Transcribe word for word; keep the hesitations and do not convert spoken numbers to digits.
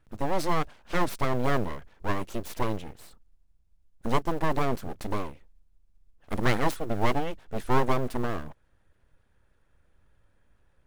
but there is a house down yonder where I keep strangers. Let them go down to it today, and my house will be ready before them tomorrow.